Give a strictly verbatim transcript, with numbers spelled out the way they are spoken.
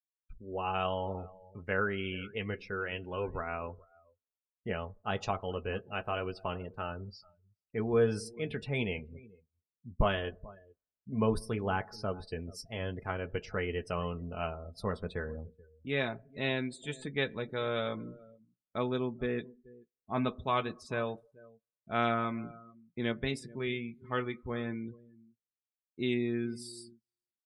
while very immature and lowbrow, you know, I chuckled a bit. I thought it was funny at times. It was entertaining, but mostly lacked substance and kind of betrayed its own uh, source material. Yeah, and just to get like a, a little bit on the plot itself, um, you know, basically Harley Quinn is